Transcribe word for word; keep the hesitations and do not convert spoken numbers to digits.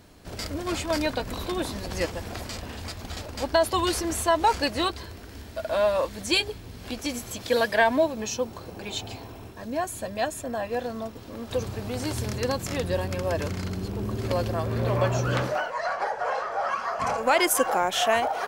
Ну, в общем, они вот так, сто восемьдесят где-то. Вот на сто восемьдесят собак идет э, в день пятидесятикилограммовый мешок гречки. А мясо, мясо, наверное, ну, ну тоже приблизительно двенадцать ведер они варят. Сколько килограмм? Ведро большое. Варится каша.